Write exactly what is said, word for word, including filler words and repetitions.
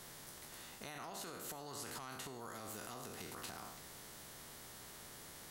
And also it follows the contour of the, of the paper towel.